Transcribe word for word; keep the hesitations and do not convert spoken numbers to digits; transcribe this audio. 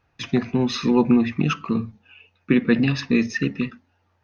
усмехнулся злобной усмешкою и, приподняв свои цепи